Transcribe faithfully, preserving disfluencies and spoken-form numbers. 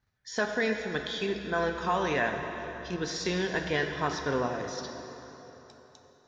Suffering from acute melancholia, he was soon again hospitalized.